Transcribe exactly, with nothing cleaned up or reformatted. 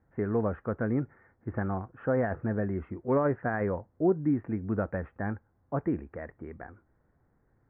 Lovas Katalin, hiszen a saját nevelési olajfája ott díszlik Budapesten, a Téli kertjében.